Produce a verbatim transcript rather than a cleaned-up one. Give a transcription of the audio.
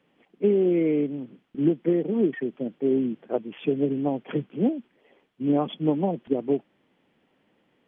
Et le Pérou, c'est un pays traditionnellement chrétien, mais en ce moment, il y a beaucoup